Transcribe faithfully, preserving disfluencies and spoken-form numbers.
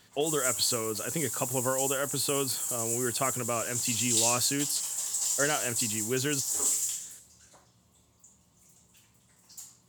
older episodes, I think a couple of our older episodes, uh, when we were talking about M T G lawsuits, or not M T G, Wizards.